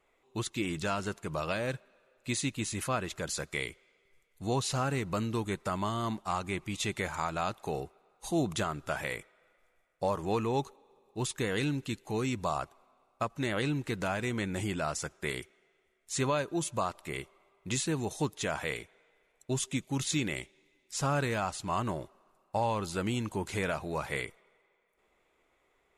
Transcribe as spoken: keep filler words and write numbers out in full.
उसकी इजाजत के बगैर किसी की सिफारिश कर सके। वो सारे बंदों के तमाम आगे पीछे के हालात को खूब जानता है और वो लोग उसके इल्म की कोई बात अपने इल्म के दायरे में नहीं ला सकते सिवाय उस बात के जिसे वो खुद चाहे। उसकी कुर्सी ने सारे आसमानों और जमीन को घेरा हुआ है।